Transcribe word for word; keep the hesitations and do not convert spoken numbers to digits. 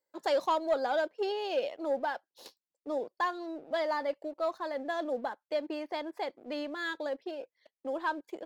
ใส่คอมหมดแล้วนะพี่ หนูแบบ หนูตั้งเวลาใน Google Calendar หนูแบบเตรียมพรีเซนต์เสร็จดีมากเลยพี่ หนูทำ ถ